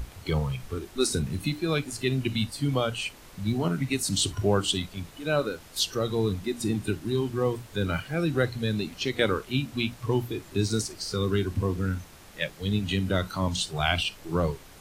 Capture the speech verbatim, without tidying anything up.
going. But listen, if you feel like it's getting to be too much, you wanted to get some support so you can get out of that struggle and get to, into real growth, then I highly recommend that you check out our eight-week ProFit Business Accelerator program at winning gym dot com slash growth.